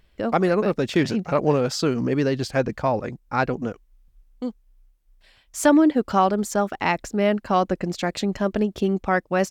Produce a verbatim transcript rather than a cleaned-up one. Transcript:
Go I mean, I don't know if they choose it. I don't want to assume. Maybe they just had the calling. I don't know. Someone who called himself Axeman called the construction company King Park West